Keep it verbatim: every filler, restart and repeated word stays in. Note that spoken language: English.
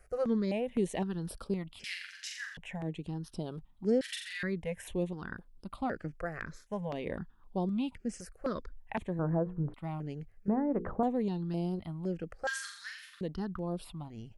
The little maid, whose evidence cleared the charge against him, lived to marry Dick Swiveller, the clerk of Brass, the lawyer, while meek Missus Quilp, after her husband's drowning, married a clever young man and lived a pleasant life on the dead dwarf's money.